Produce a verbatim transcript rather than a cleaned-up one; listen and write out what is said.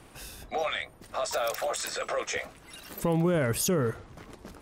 Warning. Hostile forces approaching. From where, sir?